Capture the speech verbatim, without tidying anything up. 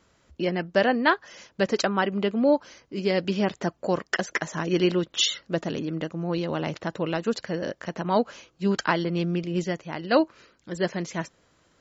የነበረና በተጨማሪም ደግሞ የብሔር ተኮር ቀስቀሳ የሌሎች በተለይም ደግሞ የወላይታ ተወላጆች ከተማው ይውጣልን የሚል ይዘት ያለው ዘፈን ሲያስ